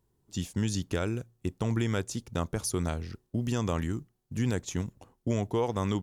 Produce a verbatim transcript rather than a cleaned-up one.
motif musical est emblématique d'un personnage, ou bien d'un lieu, d'une action, ou encore d'un objet.